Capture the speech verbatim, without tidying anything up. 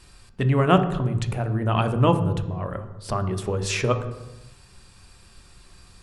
Then you are not coming to Katerina Ivanovna tomorrow? Sonia's voice shook.